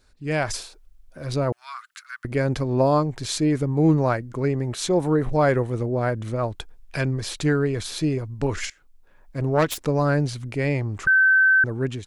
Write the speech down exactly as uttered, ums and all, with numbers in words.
Yes, as I walked, I began to long to see the moonlight gleaming silvery white over the wide veldt and mysterious sea of bush, and watch the lines of game traversing the ridges